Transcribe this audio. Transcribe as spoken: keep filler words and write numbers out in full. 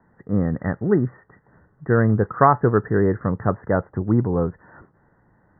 in, at least during the crossover period from Cub Scouts to Webelos,